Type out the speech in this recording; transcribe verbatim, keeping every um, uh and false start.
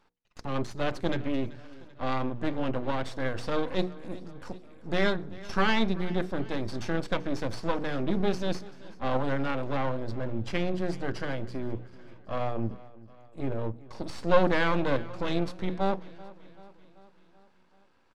Um, so that's going to be um, a big one to watch there. So it, they're trying to do different things. Insurance companies have slowed down new business uh, where they're not allowing as many changes. They're trying to, um, you know, slow down the claims people.